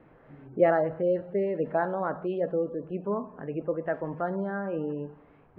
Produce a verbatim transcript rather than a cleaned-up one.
Y agradecerte, decano, a ti y a todo tu equipo, al equipo que te acompaña y,